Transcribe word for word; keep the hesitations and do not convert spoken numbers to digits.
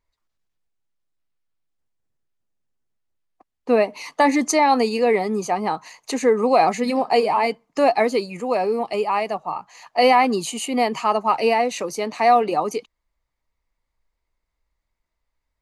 对，但是这样的一个人，你想想，就是如果要是用 A I，对，而且如果要用 A I 的话，A I 你去训练它的话，A I 首先它要了解。